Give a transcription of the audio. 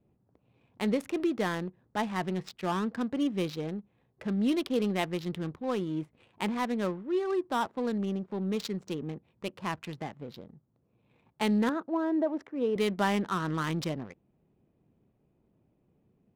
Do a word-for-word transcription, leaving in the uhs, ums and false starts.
And this can be done by having a strong company vision, communicating that vision to employees, and having a really thoughtful and meaningful mission statement that captures that vision. And not one that was created by an online generator.